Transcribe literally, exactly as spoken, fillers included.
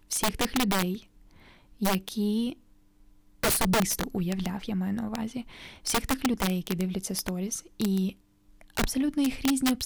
всіх тих людей, які особисто уявляв, я маю на увазі, всіх тих людей, які дивляться сторіс, і абсолютно їх різні